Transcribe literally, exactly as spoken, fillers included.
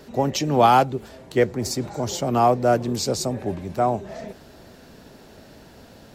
continuado, que é princípio constitucional da administração pública. Então,